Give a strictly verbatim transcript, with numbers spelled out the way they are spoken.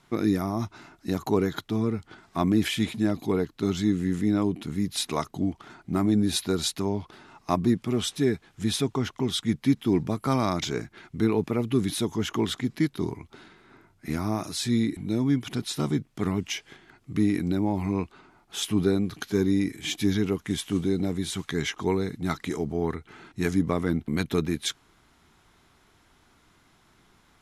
Já jako rektor a my všichni jako rektoři vyvinout víc tlaku na ministerstvo, aby prostě vysokoškolský titul bakaláře byl opravdu vysokoškolský titul. Já si neumím představit, proč by nemohl student, který čtyři roky studuje na vysoké škole, nějaký obor, je vybaven metodicky